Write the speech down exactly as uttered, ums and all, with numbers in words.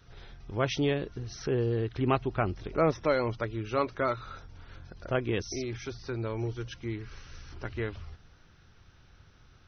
właśnie z klimatu country. No, stoją w takich rządkach. Tak jest. I wszyscy no, muzyczki takie